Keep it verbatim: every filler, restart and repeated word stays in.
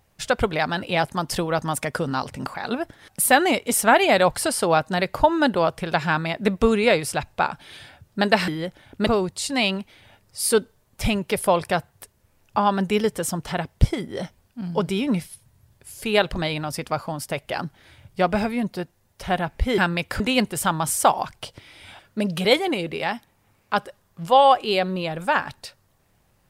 största problemen är att man tror att man ska kunna allting själv. Sen är, i Sverige är det också så att när det kommer då till det här med, det börjar ju släppa, men det här med coachning så tänker folk att ja, men det är lite som terapi. Mm. Och det är ju inget fel på mig inom situationstecken. Jag behöver ju inte terapi. Det är inte samma sak. Men grejen är ju det att vad är mer värt?